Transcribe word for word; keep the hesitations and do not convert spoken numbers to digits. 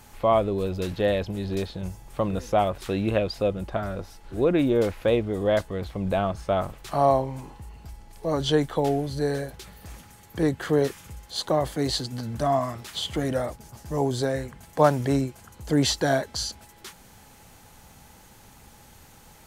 father was a jazz musician from the South, so you have Southern ties. What are your favorite rappers from down South? Um, well, J. Cole's there, Big Crit, Scarface is the Don, straight up, Rose, Bun B, Three Stacks.